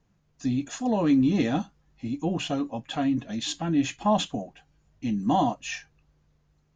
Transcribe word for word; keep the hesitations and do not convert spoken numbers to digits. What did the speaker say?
The following year he also obtained a Spanish passport, in March.